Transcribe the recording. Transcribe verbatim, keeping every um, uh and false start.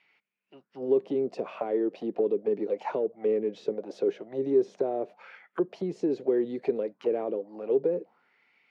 looking to hire people to maybe like help manage some of the social media stuff, or pieces where you can like get out a little bit